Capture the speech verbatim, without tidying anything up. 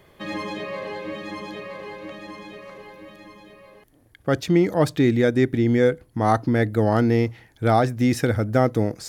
ਪੱਛਮੀ ਆਸਟ੍ਰੇਲੀਆ ਦੇ premier mark ਮੈਕਗੋਵਾਨ ਨੇ ਰਾਜ ਦੀ ਸਰਹੱਦਾਂ ਤੋਂ